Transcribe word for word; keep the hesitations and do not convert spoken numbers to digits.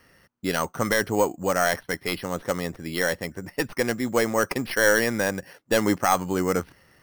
you know, compared to what, what our expectation was coming into the year, I think that it's going to be way more contrarian than, than we probably would have